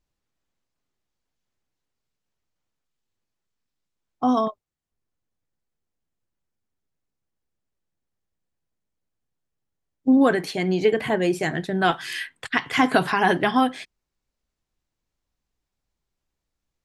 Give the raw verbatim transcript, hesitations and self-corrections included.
哦，我的天，你这个太危险了，真的太太可怕了。然后